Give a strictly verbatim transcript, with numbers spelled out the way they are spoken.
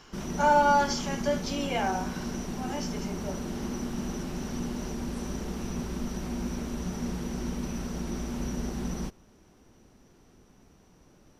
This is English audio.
Uh, strategy ah. Oh, that's difficult.